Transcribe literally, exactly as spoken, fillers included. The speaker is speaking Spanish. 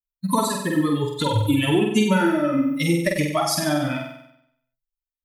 cosas, pero me gustó. Y la última es esta que pasa